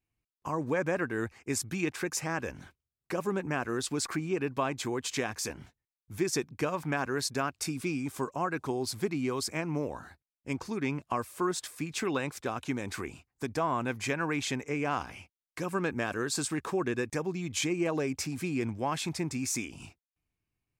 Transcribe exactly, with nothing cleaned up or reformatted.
Our web editor is Beatrix Haddon. Government Matters was created by George Jackson. Visit gov matters dot t v for articles, videos, and more, including our first feature-length documentary, The Dawn of Generation A I. Government Matters is recorded at W J L A T V in Washington, D C